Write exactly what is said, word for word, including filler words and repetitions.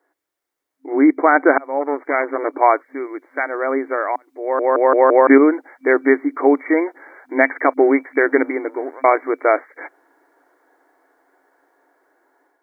We plan to have all those guys on the pod soon. With Santarellis are on board or, or, or, or soon. They're busy coaching. Next couple of weeks, they're going to be in the garage with us.